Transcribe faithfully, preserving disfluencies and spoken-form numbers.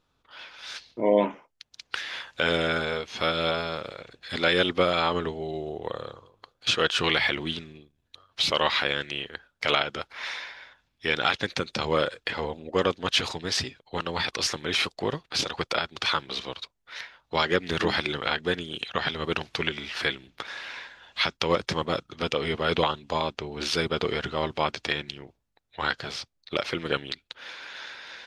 اه. آه فالعيال بقى عملوا آه، شوية شغل حلوين بصراحة يعني، كالعادة. يعني عارف انت انت هو هو مجرد ماتش خماسي، وانا واحد اصلا ماليش في الكورة، بس انا كنت قاعد متحمس برضه. وعجبني الروح مم. اللي عجباني الروح اللي ما بينهم طول الفيلم. حتى وقت ما بق- بدأوا يبعدوا عن بعض، وازاي بدأوا يرجعوا لبعض تاني و- وهكذا. لا، فيلم جميل.